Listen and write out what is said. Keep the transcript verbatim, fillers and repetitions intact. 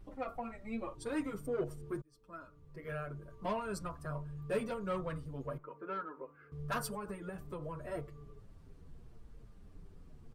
What about Finding Nemo? So they go forth with this plan to get out of there. Marlin is knocked out. They don't know when he will wake up. They're in a rush. That's why they left the one egg.